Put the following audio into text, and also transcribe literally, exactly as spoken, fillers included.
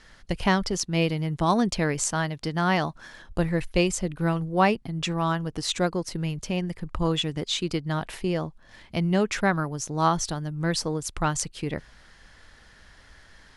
The Countess made an involuntary sign of denial, but her face had grown white and drawn with the struggle to maintain the composure that she did not feel, and no tremor was lost on the merciless prosecutor.